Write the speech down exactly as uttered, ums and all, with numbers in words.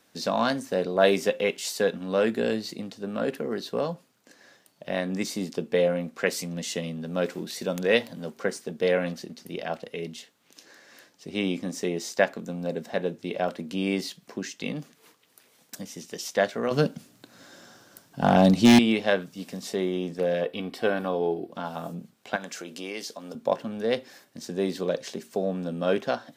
designs. They laser etch certain logos into the motor as well. And this is the bearing pressing machine. The motor will sit on there and they'll press the bearings into the outer edge. So here you can see a stack of them that have had the outer gears pushed in. This is the stator of it. And here you have, you can see the internal um, planetary gears on the bottom there, and so these will actually form the motor